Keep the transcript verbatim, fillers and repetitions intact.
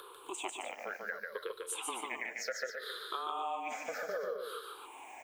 Let's just okay, okay. Um,